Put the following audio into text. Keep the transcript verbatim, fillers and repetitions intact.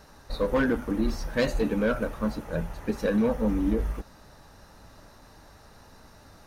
Son rôle de police reste et demeure la principale, spécialement en milieu rural.